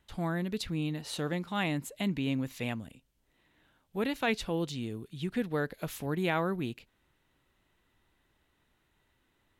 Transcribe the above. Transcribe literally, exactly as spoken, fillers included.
torn between serving clients and being with family. What if I told you you could work a forty-hour week,